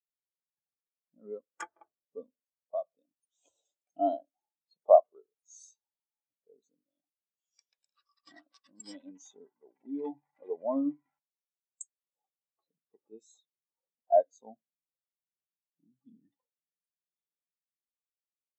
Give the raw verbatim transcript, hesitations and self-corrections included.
There we go. Boom. Popped in. Alright. So pop rivets. Goes in there. Alright. I'm going to insert the wheel or the worm. So put this axle in here.